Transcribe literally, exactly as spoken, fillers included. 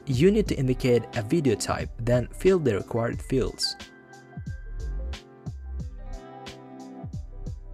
You need to indicate a video type, then fill the required fields.